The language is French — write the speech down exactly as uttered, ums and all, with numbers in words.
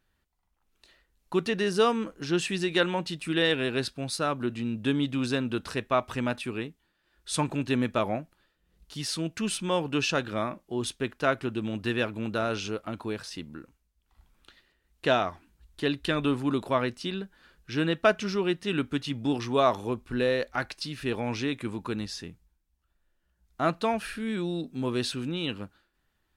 Côté des hommes, je suis également titulaire et responsable d'une demi-douzaine de trépas prématurés, sans compter mes parents, qui sont tous morts de chagrin au spectacle de mon dévergondage incoercible. Car, quelqu'un de vous le croirait-il, je n'ai pas toujours été le petit bourgeois replet, actif et rangé que vous connaissez. Un temps fut où, mauvais souvenir,